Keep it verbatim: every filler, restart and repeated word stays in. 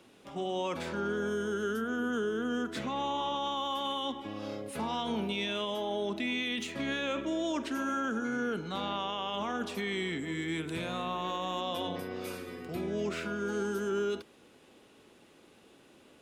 破池长，放牛的却不知哪儿去了，不是